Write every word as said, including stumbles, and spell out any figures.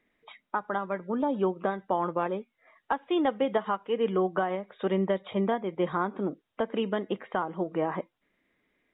ਆਪਣਾ ਵਡਮੁੱਲਾ ਯੋਗਦਾਨ ਪਾਉਣ ਵਾਲੇ ਅੱਸੀ ਨੱਬੇ ਦਹਾਕੇ ਦੇ ਲੋਕ ਗਾਇਕ ਸੁਰਿੰਦਰ ਛਿੰਦਾ ਦੇ ਦੇਹਾਂਤ ਨੂੰ ਤਕਰੀਬਨ ਇੱਕ ਸਾਲ ਹੋ ਗਿਆ ਹੈ।